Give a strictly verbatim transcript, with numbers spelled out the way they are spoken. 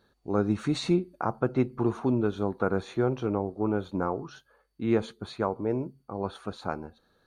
L'edifici ha patit profundes alteracions en algunes naus i especialment a les façanes.